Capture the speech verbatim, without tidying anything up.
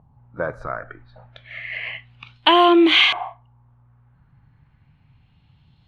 that side piece? Um...